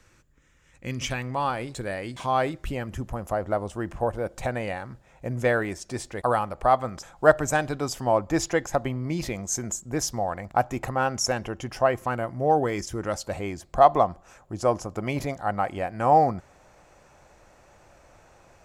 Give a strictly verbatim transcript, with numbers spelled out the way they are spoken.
In Chiang Mai today, high P M two point five levels reported at ten a.m. in various districts around the province. Representatives from all districts have been meeting since this morning at the command centre to try find out more ways to address the haze problem. Results of the meeting are not yet known.